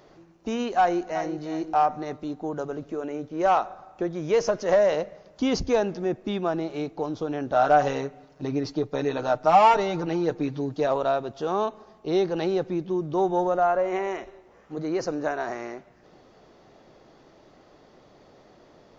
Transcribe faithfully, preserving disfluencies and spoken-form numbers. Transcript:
P I N G, आपने P को double क्यों नहीं किया? क्योंकि ये सच है कि इसके अंत में पी माने एक कॉन्सोनेंट आ रहा है, लेकिन इसके पहले लगातार एक नहीं अपितु क्या हो रहा है बच्चों? एक नहीं अपितु दो वोवल आ रहे हैं। मुझे ये समझाना है।